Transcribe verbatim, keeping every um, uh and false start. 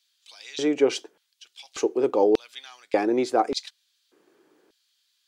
players who just, just pops up with a goal every now and again, and he's that. He's